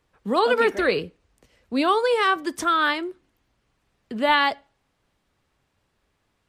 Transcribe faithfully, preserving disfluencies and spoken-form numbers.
Rule okay, number great. three. We only have the time that